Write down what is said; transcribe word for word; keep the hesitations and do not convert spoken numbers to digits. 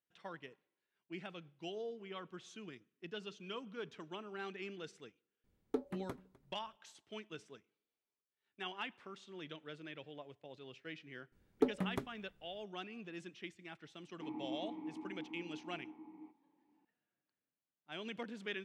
target. We have a goal we are pursuing. It does us no good to run around aimlessly or box pointlessly. Now, I personally don't resonate a whole lot with Paul's illustration here because I find that all running that isn't chasing after some sort of a ball is pretty much aimless running. I only participate in